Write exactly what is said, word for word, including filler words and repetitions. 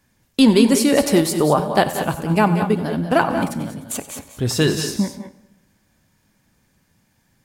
invigdes ju ett hus då därför att den gamla byggnaden brann nittonhundranittiosex. Precis. Mm.